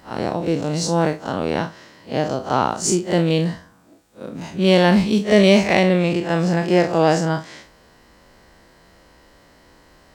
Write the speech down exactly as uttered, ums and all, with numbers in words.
ja opintoihin suorittanut. Ja, ja tota, sitten mielen itteni ehkä enemmänkin tämmöisenä kiertolaisena